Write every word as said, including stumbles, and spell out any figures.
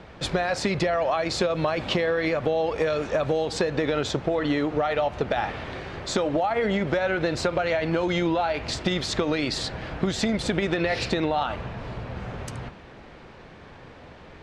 Massey, Darrell Issa, Mike Carey have all uh, have all said they're going to support you right off the bat. So why are you better than somebody I know you like, Steve Scalise, who seems to be the next in line?